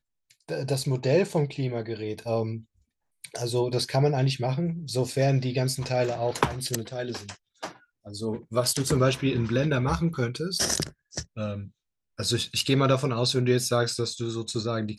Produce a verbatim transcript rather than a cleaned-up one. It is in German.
das Modell vom Klimagerät, ähm, also das kann man eigentlich machen, sofern die ganzen Teile auch einzelne Teile sind. Also was du zum Beispiel in Blender machen könntest, ähm, also ich, ich gehe mal davon aus, wenn du jetzt sagst, dass du sozusagen die